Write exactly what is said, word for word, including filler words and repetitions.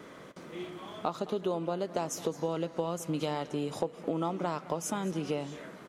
آخه تو دنبال دست و بال باز میگردی. خب اونام رقاصن دیگه.